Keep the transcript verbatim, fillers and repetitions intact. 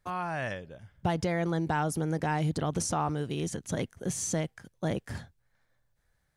God. By Darren Lynn Bousman, the guy who did all the Saw movies. It's like the sick, like